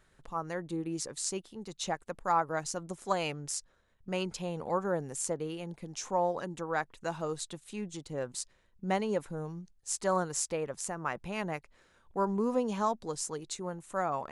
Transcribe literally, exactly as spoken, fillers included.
upon their duties of seeking to check the progress of the flames, maintain order in the city, and control and direct the host of fugitives, many of whom, still in a state of semi-panic, were moving helplessly to and fro